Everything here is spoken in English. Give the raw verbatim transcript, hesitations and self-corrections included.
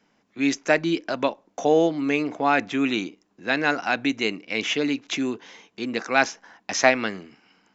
we studied about Koh Mui Hiang Julie Zainal Abidin and Shirley Chew in the class assignment